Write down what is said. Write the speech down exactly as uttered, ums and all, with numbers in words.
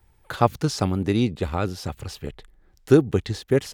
خفتہ سمندری جہاز سفرس پیٹھ ، تہٕ بٔٹھس پیٹھ